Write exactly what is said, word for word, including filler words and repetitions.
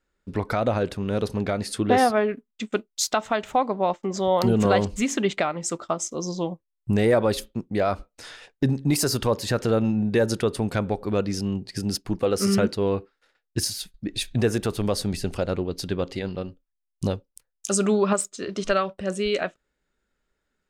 Blockadehaltung, ne, dass man gar nicht zulässt. Ja, weil die wird Stuff halt vorgeworfen so und genau. Vielleicht siehst du dich gar nicht so krass, also so. Nee, aber ich, ja, nichtsdestotrotz, ich hatte dann in der Situation keinen Bock über diesen, diesen Disput, weil das mhm. ist halt so, ist es, ich, in der Situation war es für mich sinnfrei, darüber zu debattieren dann, ne. Also du hast dich dann auch per se einfach